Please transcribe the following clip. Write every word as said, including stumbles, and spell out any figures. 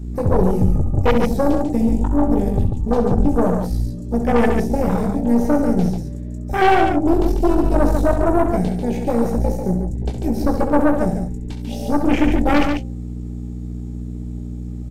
Categoria: ele só não tem um grande número de votos. A galera está errada nessa análise. Ah, não entendo que era só provocar. Acho que é essa a questão. Ele só quer provocar. Só para o chute baixo.